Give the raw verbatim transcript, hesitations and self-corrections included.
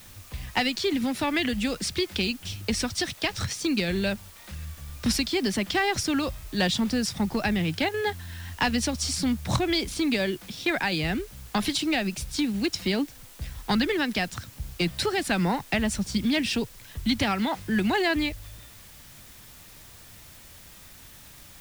avec qui ils vont former le duo Splitcake et sortir quatre singles. Pour ce qui est de sa carrière solo, la chanteuse franco-américaine avait sorti son premier single Here I Am en featuring avec Steve Whitfield en deux mille vingt-quatre. Et tout récemment, elle a sorti Miel Chaud, littéralement le mois dernier.